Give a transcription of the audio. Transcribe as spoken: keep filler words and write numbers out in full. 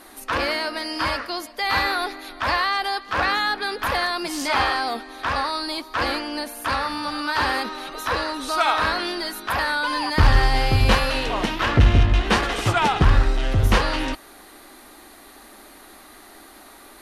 Yeah, when it goes down, got a problem, tell me now. Only thing that's on my mind is who's gonna run this town tonight. What's up?